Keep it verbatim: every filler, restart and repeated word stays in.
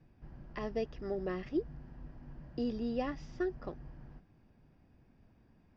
Avec mon mari, il y a cinq ans.